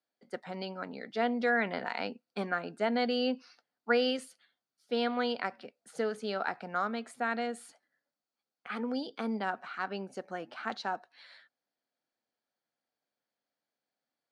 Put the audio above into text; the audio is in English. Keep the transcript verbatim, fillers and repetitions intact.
depending on your gender and an identity, race, family, ec- socioeconomic status, and we end up having to play catch up.